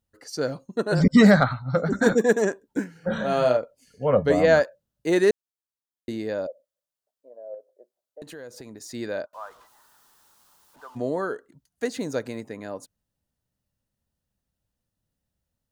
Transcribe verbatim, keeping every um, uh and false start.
So yeah. uh, what a but bummer. Yeah, it is the uh, you know it's interesting to see that like the more fishing's like anything else.